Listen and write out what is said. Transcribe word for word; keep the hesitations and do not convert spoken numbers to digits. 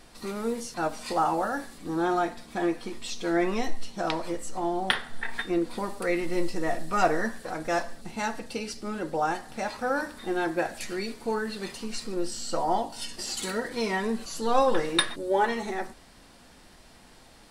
These have flour, and I like to kind of keep stirring it till it's all incorporated into that butter. I've got half a teaspoon of black pepper, and I've got three quarters of a teaspoon of salt. Stir in slowly one and a half